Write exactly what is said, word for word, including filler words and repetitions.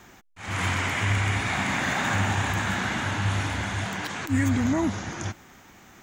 Lindo, não?